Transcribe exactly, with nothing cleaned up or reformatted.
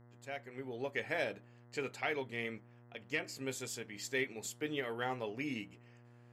Tech, and we will look ahead to the title game against Mississippi State, and we'll spin you around the league